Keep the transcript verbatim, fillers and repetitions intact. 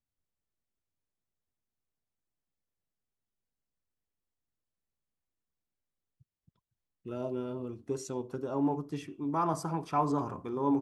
لا انا كنت لسه مبتدئ او ما كنتش، بمعنى صح ما كنتش عاوز اهرب، اللي هو